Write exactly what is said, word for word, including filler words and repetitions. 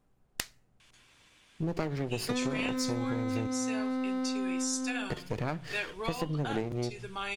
Мы также высоко оцениваем взаимодействие секретаря в возобновлении